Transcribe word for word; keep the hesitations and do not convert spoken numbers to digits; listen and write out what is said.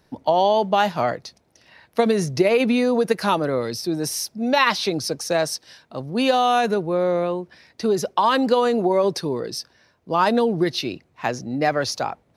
all by heart. From his debut with the Commodores through the smashing success of We Are the World to his ongoing world tours, Lionel Richie has never stopped.